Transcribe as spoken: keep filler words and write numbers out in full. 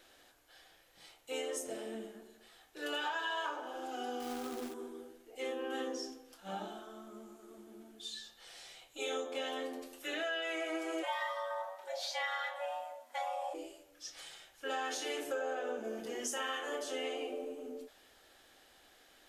Is there love in this house? You can feel it out with shiny things, flashy fur, designer jeans.